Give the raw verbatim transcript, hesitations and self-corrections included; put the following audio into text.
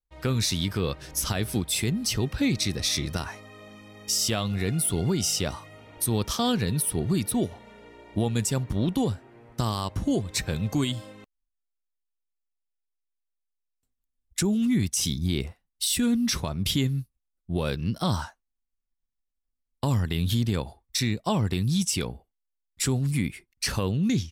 更是一个财富全球配置的时代。想人所未想，做他人所未做，我们将不断打破陈规。中裕企业宣传篇文案。二零一六至二零一九，中裕成立